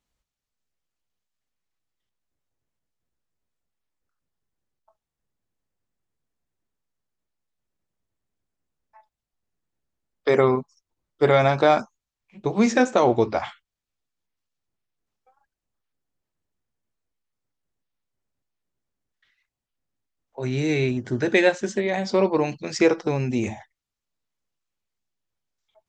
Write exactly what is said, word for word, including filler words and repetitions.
Pero, pero ven acá, tú fuiste hasta Bogotá. Oye, ¿y tú te pegaste ese viaje solo por un concierto de un día?